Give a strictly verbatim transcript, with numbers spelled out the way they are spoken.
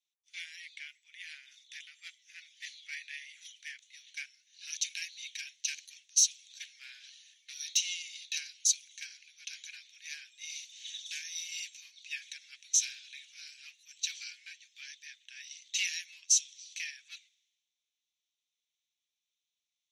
เพื่อให้การบริหารแต่ละวัดหันเป็นไปในรูปแบบเดียวกันเราจึงได้มีการจัดกองประชุมขึ้นมาโดยที่ทางศูนย์กลางหรือว่าทางคณะบริหารนี้ได้พร้อมเพรียงกันมาปรึกษาหรือว่าเราควรจะวางนโยบายแบบใดที่ให้เหมาะสมแก่วัด